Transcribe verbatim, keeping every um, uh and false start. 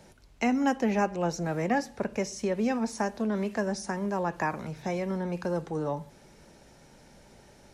Hem netejat les neveres perquè s'hi havia vessat una mica de sang de la carn i feien una mica de pudor.